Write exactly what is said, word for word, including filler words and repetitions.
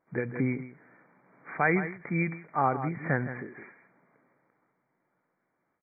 that the five steeds are the senses.